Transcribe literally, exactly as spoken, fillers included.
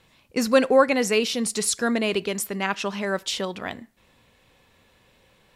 is when organizations discriminate against the natural hair of children.